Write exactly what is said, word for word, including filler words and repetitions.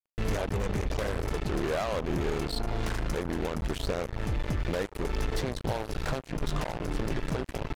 I don't want to be players, but the reality is maybe one percent make it. Teams all over the country was calling for me to play for them.